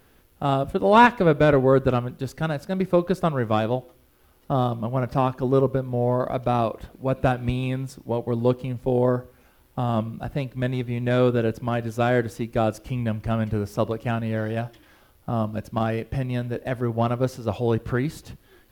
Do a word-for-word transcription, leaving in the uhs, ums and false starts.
Uh, for the lack of a better word, that I'm just kind of, it's going to be focused on revival. Um, I want to talk a little bit more about what that means, what we're looking for. Um, I think many of you know that it's my desire to see God's kingdom come into the Sublette County area. Um, it's my opinion that every one of us is a holy priest.